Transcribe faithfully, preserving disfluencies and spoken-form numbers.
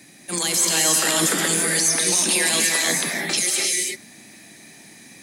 Lifestyle for entrepreneurs you won't hear elsewhere. Here's